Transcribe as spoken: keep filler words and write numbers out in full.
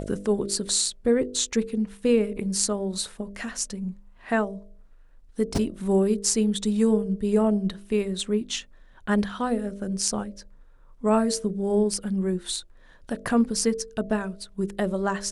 the thoughts of spirit-stricken fear in souls forecasting hell. The deep void seems to yawn beyond fear's reach, and higher than sight rise the walls and roofs that compass it about with everlasting